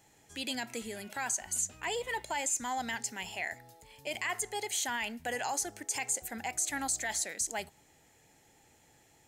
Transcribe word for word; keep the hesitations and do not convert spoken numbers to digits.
speeding up the healing process. I even apply a small amount to my hair. It adds a bit of shine, but it also protects it from external stressors like